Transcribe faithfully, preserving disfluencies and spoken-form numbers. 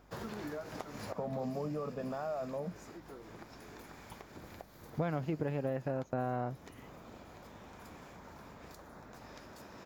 como muy ordenada, ¿no? Bueno, sí, prefiero esa, o sea...